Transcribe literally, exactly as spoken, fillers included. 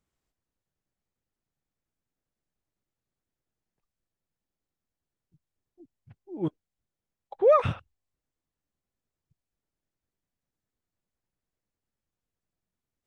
Ou- Quoi?